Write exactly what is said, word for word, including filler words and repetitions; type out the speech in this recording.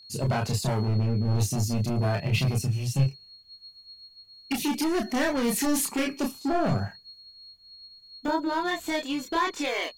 about to start reading notices you do that, and she gets up and she's like, if you do it that way, it's going to scrape the floor. But Mama said use butter.